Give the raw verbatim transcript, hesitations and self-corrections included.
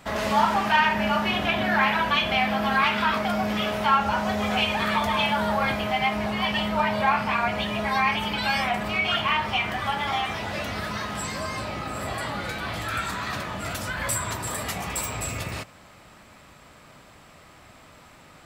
Welcome back. We hope you enjoyed your ride on Nightmares. On the ride, Costco complete stop. Up with the train and then hold the handle towards you. The next is heading towards Rock Tower. Thank you for riding and enjoy the rest of your day at Kansas Wonderland.